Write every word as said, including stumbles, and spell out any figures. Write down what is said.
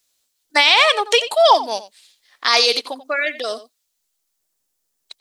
Né? Não tem como. Aí ele concordou.